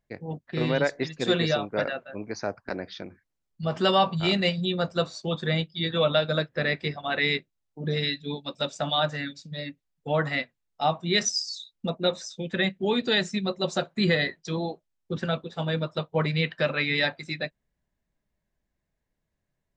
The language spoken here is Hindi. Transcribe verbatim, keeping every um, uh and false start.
ठीक है। ओके, तो मेरा इस तरीके स्पिरिचुअली से आपका उनका जाता है। उनके साथ कनेक्शन है। मतलब आप ये हाँ नहीं मतलब सोच रहे हैं कि ये जो अलग अलग तरह के हमारे पूरे जो मतलब समाज है उसमें गॉड है, आप ये स- मतलब सोच रहे हैं कोई तो ऐसी मतलब शक्ति है जो कुछ ना कुछ हमें मतलब कोऑर्डिनेट कर रही है या किसी तक